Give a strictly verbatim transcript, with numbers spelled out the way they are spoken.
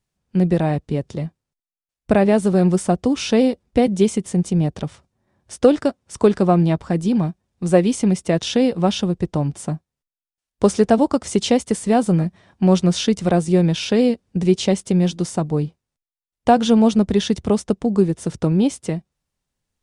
набирая петли. Провязываем высоту шеи пять-десять сантиметров. Столько, сколько вам необходимо, в зависимости от шеи вашего питомца. После того, как все части связаны, можно сшить в разъеме шеи две части между собой. Также можно пришить просто пуговицы в том месте,